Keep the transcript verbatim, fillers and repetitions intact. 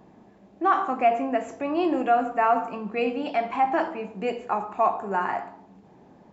Not forgetting the springy noodles doused in gravy and peppered with bits of pork lard.